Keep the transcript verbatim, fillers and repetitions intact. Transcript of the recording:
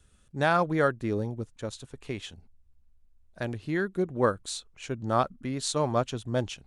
Now we are dealing with justification. And here good works should not be so much as mentioned.